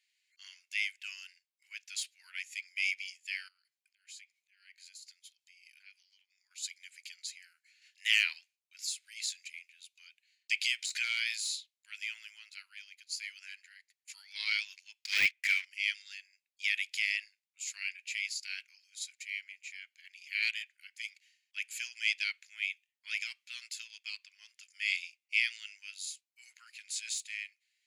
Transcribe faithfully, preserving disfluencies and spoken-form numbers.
um, they've done with the sport. I think maybe their their their existence will be have a little more significance here now with recent changes. But the Gibbs guys were the only ones I really could stay with Hendrick. For a while, it looked like um, Hamlin, yet again, was trying to chase that elusive championship, and he had it. I think, like Phil made that point, like up until about the month of May, Hamlin was uber consistent.